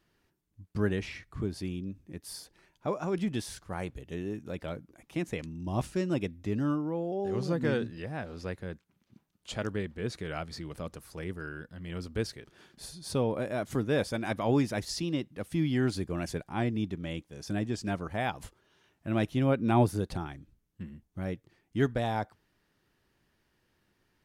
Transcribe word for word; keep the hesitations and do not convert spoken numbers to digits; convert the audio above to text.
British cuisine. It's how how would you describe it? it? Like a I can't say a muffin, like a dinner roll. It was like I mean, a yeah, it was like a Cheddar Bay biscuit, obviously without the flavor. I mean, it was a biscuit. So uh, for this, and I've always I've seen it a few years ago, and I said I need to make this, and I just never have. And I'm like, you know what? Now's the time, hmm. right? You're back.